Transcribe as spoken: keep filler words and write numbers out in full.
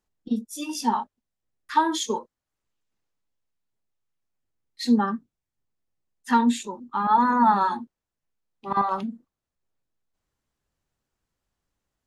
比鸡小，仓鼠是吗？仓鼠啊啊，